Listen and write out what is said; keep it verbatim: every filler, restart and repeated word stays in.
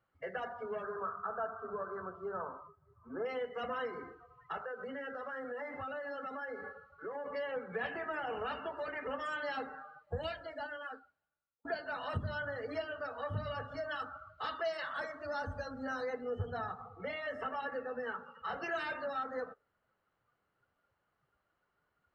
එදත් කිව්වගේම අදත් කිව්වගේම කියනවා මේ තමයි අද දිනේ තමයි මේ පළවෙනි තමයි ලෝකයේ වැඩිම රතු කොටි ප්‍රමාණයක් කෝටි ගණනක් උඩට ඔසවන ඉහළට ඔසවලා කියන අපේ අයිතිවාසිකම් දිනා ගැනීම සඳහා මේ සමාජ ක්‍රමය අධිරාජ්‍යවාදයේ